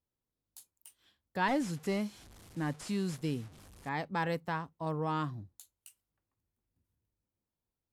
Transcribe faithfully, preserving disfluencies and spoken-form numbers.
Ka anyị zute na Tuesday ka anyị kparịta ọrụ ahụ.